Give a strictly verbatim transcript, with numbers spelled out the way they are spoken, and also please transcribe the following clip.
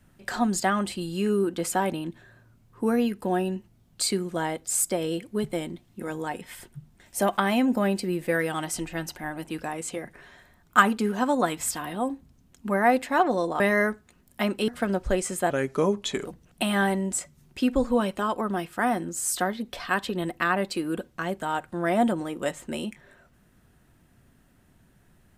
It comes down to you deciding who are you going to let stay within your life. So I am going to be very honest and transparent with you guys here. I do have a lifestyle where I travel a lot, where I'm able from the places that I go to. And people who I thought were my friends started catching an attitude, I thought, randomly with me.